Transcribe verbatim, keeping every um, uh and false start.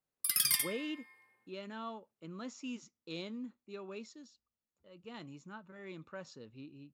Wade, you know, unless he's in the Oasis, again, he's not very impressive. He he